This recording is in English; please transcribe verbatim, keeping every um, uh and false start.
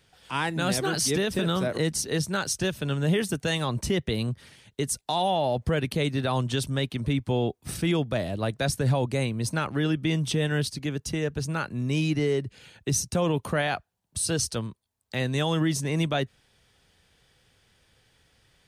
I no, never it's not stiffing them. That... It's it's not stiffing them. Here's the thing on tipping: it's all predicated on just making people feel bad. Like that's the whole game. It's not really being generous to give a tip. It's not needed. It's a total crap system. And the only reason anybody